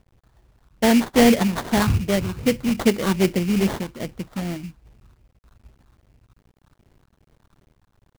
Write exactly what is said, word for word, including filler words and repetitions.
Bumstead and the Craft Daddy quickly took over the leadership of the clan.